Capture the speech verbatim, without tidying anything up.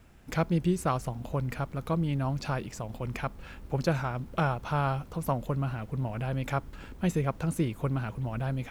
ครับมีพี่สาวสองคนครับแล้วก็มีน้องชายอีกสองคนครับผมจะหาพาทั้งสองคนมาหาคุณหมอได้ไหมครับไม่สิครับทั้งสี่คนมาหาคุณหมอได้ไหมครับ